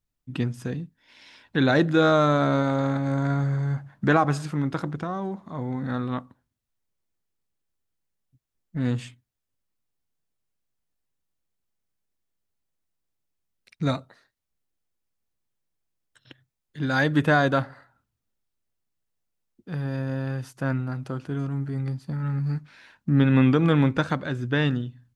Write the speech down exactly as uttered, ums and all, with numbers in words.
الجنسية. اللعيب ده بيلعب أساسي في المنتخب بتاعه أو يعني لأ؟ ماشي. لأ. اللعيب بتاعي ده أه استنى، انت قلت لي اوروبي جنسية من من ضمن المنتخب اسباني.